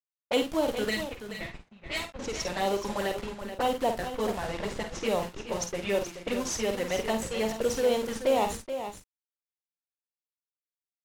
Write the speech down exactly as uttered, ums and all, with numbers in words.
El puerto de Algeciras queda posicionado como la principal plataforma de recepción y posterior distribución de mercancías procedentes de Asia.